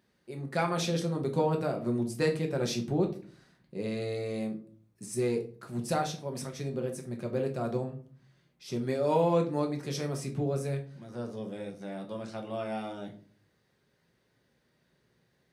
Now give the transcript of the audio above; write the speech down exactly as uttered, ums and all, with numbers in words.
עם כמה שיש לנו ביקורת ומוצדקת על השיפוט, זה קבוצה שכבר משחק שני ברצף מקבל את האדום, שמאוד מאוד מתקשה עם הסיפור הזה. מה זה עזוב? זה אדום אחד לא היה...